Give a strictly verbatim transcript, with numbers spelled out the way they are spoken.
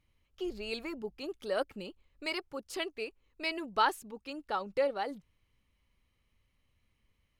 ਕੀ railway booking clerk ਨੇ ਮੇਰੇ ਪੁੱਛਣ 'ਤੇ ਮੈਨੂੰ ਬੱਸ ਬੁਕਿੰਗ ਕਾਊਂਟਰ ਵੱਲ